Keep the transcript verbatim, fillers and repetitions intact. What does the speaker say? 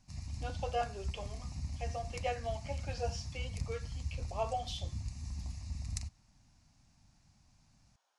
Notre-Dame de Tongres présente également quelques aspects du gothique brabançon.